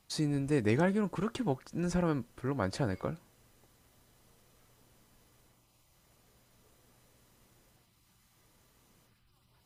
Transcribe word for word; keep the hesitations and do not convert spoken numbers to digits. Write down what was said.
수 있는데 내가 알기로는 그렇게 먹는 사람은 별로 많지 않을걸?